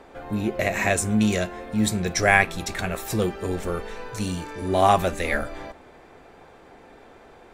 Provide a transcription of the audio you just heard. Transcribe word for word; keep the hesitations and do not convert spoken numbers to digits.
We, it has Mia using the drag key to kind of float over the lava there.